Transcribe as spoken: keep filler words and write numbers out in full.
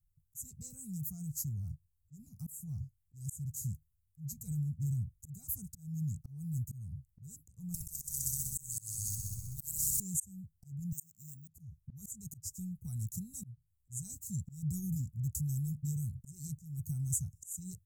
Sai ɓeran ya fara cewa, yi min afuwa, ya sarki, in ji ƙaramin ɓeran, ka gafarta mini a wannan karon, ba zan taɓa manta ba. Wane ya san abin da zai iya maka wasu daga cikin kwanakin nan? Zaki ya daure da tunanin ɓeran zai iya taimaka masa, sai ya